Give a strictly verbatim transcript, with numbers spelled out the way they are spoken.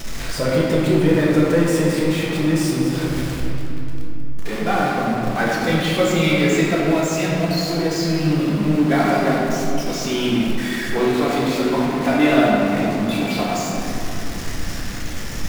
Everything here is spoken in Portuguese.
Só que tem que ver, né? Tanta essência que a gente utiliza. Verdade, mano. Mas tem, tipo assim, receita boa assim, é como se fosse um, um lugar, tá ligado? Assim, hoje eu sou afim de fazer como italiano, né? A gente não sabe assim.